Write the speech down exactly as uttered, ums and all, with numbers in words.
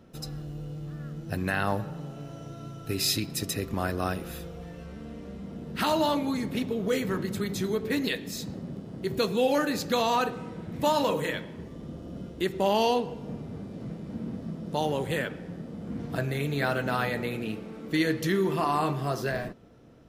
And now, they seek to take my life. How long will you people waver between two opinions? If the Lord is God, follow him. If Baal, follow him. Aneni Adonai Aneni, v'yadu ha'am hazeh.